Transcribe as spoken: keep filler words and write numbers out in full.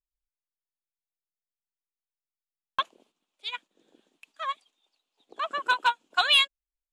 Tina, come on. Come, come, come, come. Come in.